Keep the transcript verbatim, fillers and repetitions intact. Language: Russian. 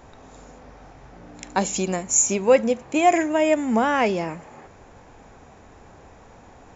афина сегодня первое мая